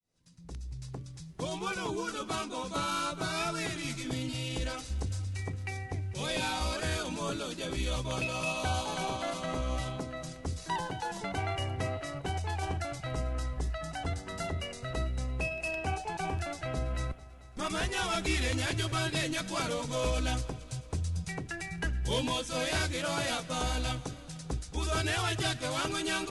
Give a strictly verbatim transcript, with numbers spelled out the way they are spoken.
Omolo wudo bango baba wiri giminyira. Oya ore omolo jawi obolo. Mama nyawa gire nyajo bande nyakwaro gola. Omoso ya giro ya pala. Udone wachake wangu nyango.